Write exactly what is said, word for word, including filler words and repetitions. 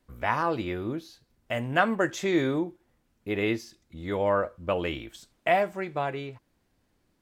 values. And number two, it is your beliefs. Everybody